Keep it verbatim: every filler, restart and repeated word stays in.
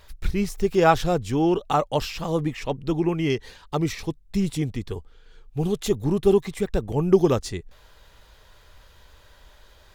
Fridge থেকে আসা জোর আর অস্বাভাবিক শব্দগুলো নিয়ে আমি সত্যিই চিন্তিত। মনে হচ্ছে গুরুতর কিছু একটা গণ্ডগোল আছে।